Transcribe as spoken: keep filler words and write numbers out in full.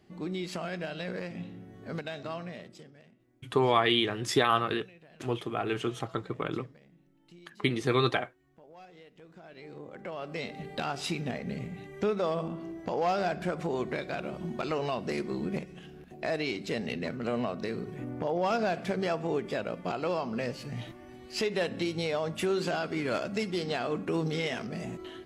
Molto ai l'anziano, molto bello, mi è piaciuto un sacco anche quello. Quindi secondo te?